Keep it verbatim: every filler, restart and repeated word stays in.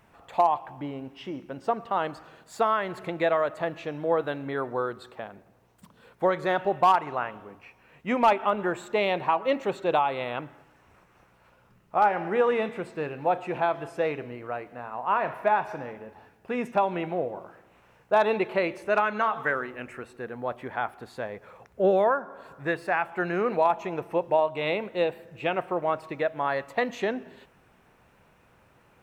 talk being cheap. And sometimes signs can get our attention more than mere words can. For example, body language. You might understand how interested I am. I am really interested in what you have to say to me right now. I am fascinated. Please tell me more. That indicates that I'm not very interested in what you have to say. Or this afternoon, watching the football game, if Jennifer wants to get my attention,